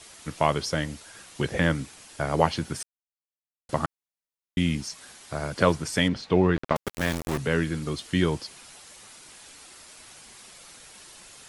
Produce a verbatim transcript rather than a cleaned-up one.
and Father sang with him, uh, watches the behind the trees, uh, tells the same stories about the men who were buried in those fields.